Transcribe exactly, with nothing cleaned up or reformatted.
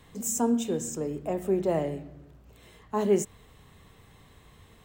sumptuously every day. At his